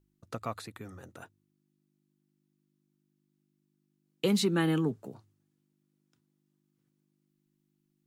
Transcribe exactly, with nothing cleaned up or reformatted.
kaksikymmentä. Ensimmäinen luku.